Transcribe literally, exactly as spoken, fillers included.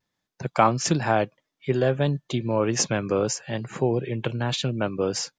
The council had eleven Timorese members and four international members.